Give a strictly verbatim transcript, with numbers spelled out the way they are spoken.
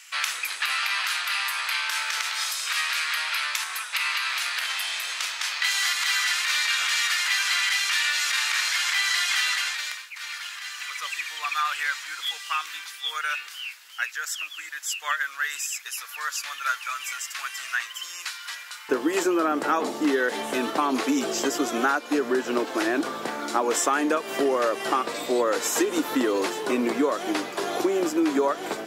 What's up, people? I'm out here in beautiful Palm Beach, Florida. I just completed Spartan Race. It's the first one that I've done since twenty nineteen. The reason that I'm out here in Palm Beach, this was not the original plan. I was signed up for for Citi Field in New York, in Queens, New York.